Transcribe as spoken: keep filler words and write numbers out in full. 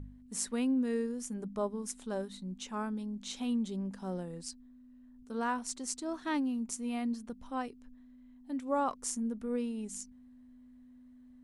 The swing moves and the bubbles float in charming, changing colours. The last is still hanging to the end of the pipe and rocks in the breeze.